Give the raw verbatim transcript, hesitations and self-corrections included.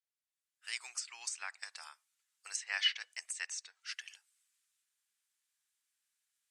Regungslos lag er da, und es herrschte entsetzte Stille.